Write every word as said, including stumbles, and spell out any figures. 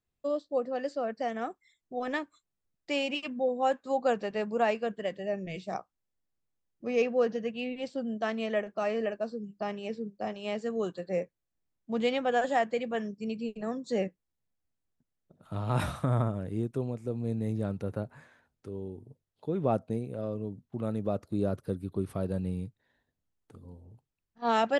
तो स्पोर्ट्स वाले सर थे ना, वो ना तेरी बहुत वो करते थे, बुराई करते रहते थे हमेशा। वो यही बोलते थे कि ये सुनता नहीं है लड़का, ये लड़का सुनता नहीं है, सुनता नहीं है, ऐसे बोलते थे। मुझे नहीं पता, शायद तेरी बनती नहीं थी ना उनसे। हाँ हाँ, ये तो मतलब मैं नहीं जानता था। तो कोई बात नहीं, और पुरानी बात को याद करके कोई फायदा नहीं है। तो हाँ, पर